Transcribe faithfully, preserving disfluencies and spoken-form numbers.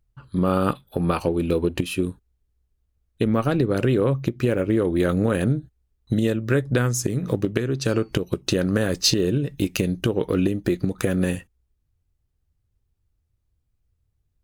ma omako wi lobo ducu. I mwaka alip aryo ki pyera aryo wiye ang'wen, myel break dancing obebedo calo tuko tyen me acel i kin tuko Olympic mukene.